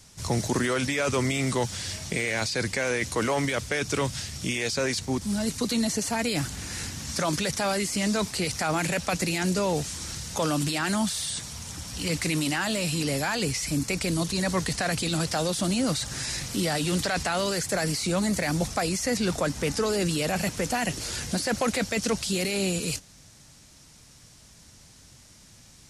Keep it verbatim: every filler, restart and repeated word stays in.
Concurrió el día domingo eh, acerca de Colombia, Petro y esa disputa. Una disputa innecesaria. Trump le estaba diciendo que estaban repatriando colombianos eh, criminales, ilegales, gente que no tiene por qué estar aquí en los Estados Unidos. Y hay un tratado de extradición entre ambos países, lo cual Petro debiera respetar. No sé por qué Petro quiere...